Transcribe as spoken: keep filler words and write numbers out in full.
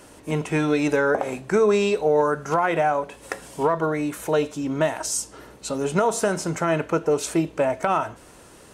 into either a gooey or dried out rubbery, flaky mess. So there's no sense in trying to put those feet back on.